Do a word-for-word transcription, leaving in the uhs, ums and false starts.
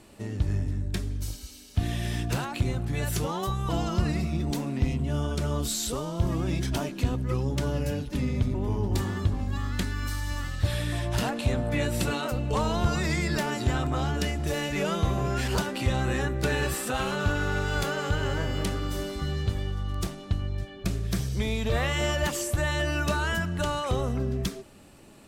Aquí empiezo hoy, un niño no soy, hay que abrumar el tiempo. Aquí empieza hoy la llamada interior, aquí ha de empezar. Miré desde el balcón